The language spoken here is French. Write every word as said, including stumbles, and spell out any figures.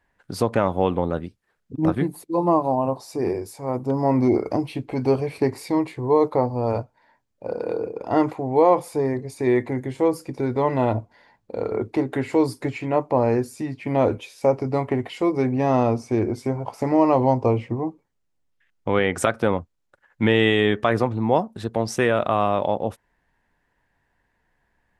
aucun rôle dans la vie. T'as Mais vu? c'est trop marrant. Alors, c'est, ça demande un petit peu de réflexion, tu vois, car euh, euh, un pouvoir, c'est, c'est quelque chose qui te donne euh, euh, quelque chose que tu n'as pas. Et si tu n'as, tu- ça te donne quelque chose, eh bien, c'est, c'est forcément un avantage, tu vois. Oui, exactement. Mais par exemple, moi, j'ai pensé à, à-